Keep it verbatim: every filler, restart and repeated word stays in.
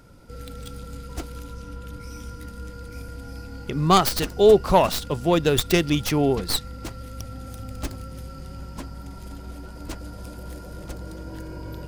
It must, at all costs, avoid those deadly jaws.